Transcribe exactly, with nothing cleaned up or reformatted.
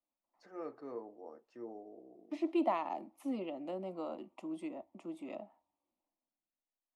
这个我就就是必打自己人的那个主角主角。